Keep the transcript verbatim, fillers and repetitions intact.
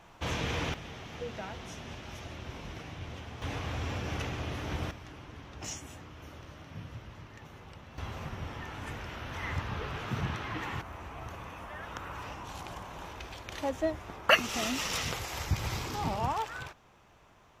Two dots. Present? Okay. Aww.